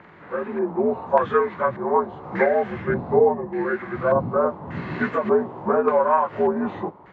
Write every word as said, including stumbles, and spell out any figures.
Vendedor, fazer os caminhões novos, bem donos do leite de café e também melhorar com isso